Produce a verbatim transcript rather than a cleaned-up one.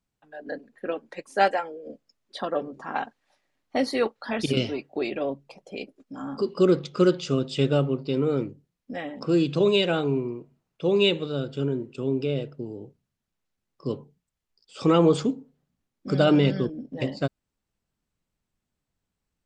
하면은 그런 백사장처럼 다 해수욕할 수도 예. 있고 이렇게 돼 있구나. 그, 그렇, 그렇죠. 제가 볼 때는 네. 거의 동해랑 동해보다 저는 좋은 게 그, 그 소나무 숲? 그 다음에 음, 그 네. 백사